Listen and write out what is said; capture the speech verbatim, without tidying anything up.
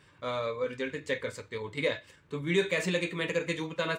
Result check कर सकते हो, ठीक है। तो वीडियो कैसी लगी कमेंट करके जो बताना